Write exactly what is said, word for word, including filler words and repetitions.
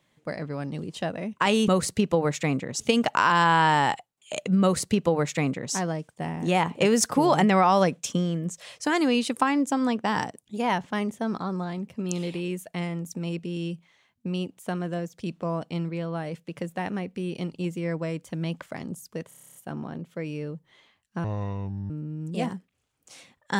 where everyone knew each other. I most people were strangers. I think uh, most people were strangers. I like that. Yeah, it was cool. cool. And they were all like teens. So anyway, you should find something like that. Yeah, find some online communities and maybe meet some of those people in real life, because that might be an easier way to make friends with someone for you. Um, um yeah. yeah.